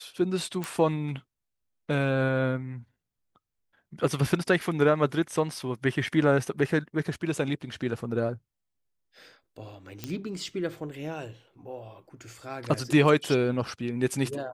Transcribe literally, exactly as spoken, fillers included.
findest du von, ähm, also was findest du eigentlich von Real Madrid sonst so? Welche Spieler ist, welcher, welcher Spieler ist dein Lieblingsspieler von Real? Boah, mein Lieblingsspieler von Real. Boah, gute Frage. Also Also die ich, heute noch spielen, jetzt nicht ja,